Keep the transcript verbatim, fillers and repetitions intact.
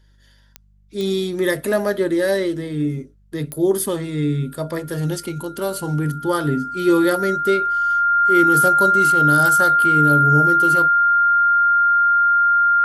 Y mira que la mayoría de, de, de cursos y capacitaciones que he encontrado son virtuales y obviamente eh, no están condicionadas a que en algún momento sea